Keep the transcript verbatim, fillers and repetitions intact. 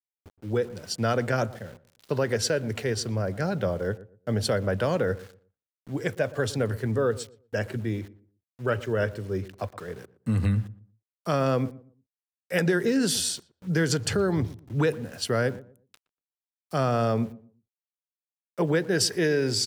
witness, not a godparent. But like I said, in the case of my goddaughter, I mean, sorry, my daughter, if that person ever converts, that could be retroactively upgraded. Mm-hmm. Um, and there is, there's a term witness, right? Um, a witness is